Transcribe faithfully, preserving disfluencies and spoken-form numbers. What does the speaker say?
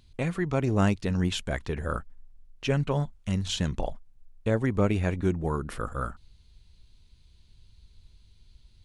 Everybody liked and respected her. Gentle and simple. Everybody had a good word for her.